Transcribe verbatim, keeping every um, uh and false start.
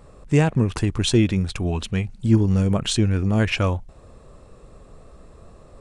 The Admiralty proceedings towards me you will know much sooner than I shall.